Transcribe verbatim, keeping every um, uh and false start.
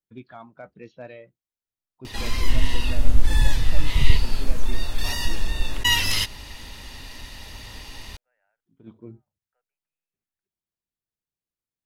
कभी काम का प्रेशर है, कुछ पैसे का प्रेशर है, तो बहुत सारी चीजें चलती रहती है। बिल्कुल।